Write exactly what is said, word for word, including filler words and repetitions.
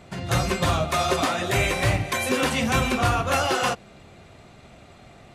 हम बाबा वाले हैं, सुनो जी हम बाबा